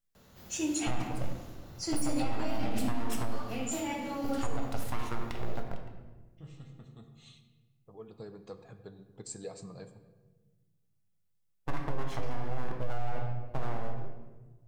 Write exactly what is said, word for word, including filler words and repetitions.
现在最自恋的人也进来多我。طب قول لي طيب، انت بتحب البيكسل اللي احسن من الايفون؟